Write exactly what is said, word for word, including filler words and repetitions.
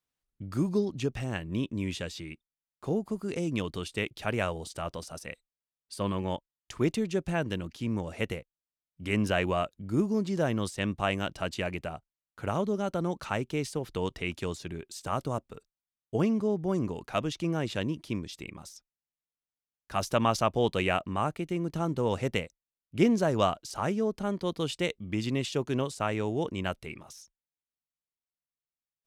Google Japan に入社し、広告営業としてキャリアをスタートさせ、その後、Twitter Japan での勤務を経て、現在は Google 時代の先輩が立ち上げたクラウド型の会計ソフトを提供するスタートアップ、オインゴボインゴ株式会社に勤務しています。カスタマーサポートやマーケティング担当を経て、現在は採用担当としてビジネス職の採用を担っています。